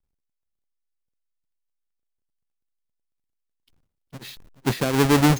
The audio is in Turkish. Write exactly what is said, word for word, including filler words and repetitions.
Dış, dışarıda dediğin